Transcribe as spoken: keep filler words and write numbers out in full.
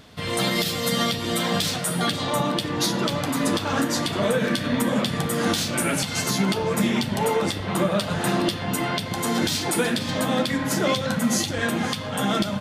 Wenn morgen Sonne